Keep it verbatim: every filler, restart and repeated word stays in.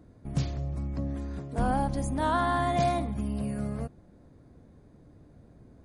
Love does not end.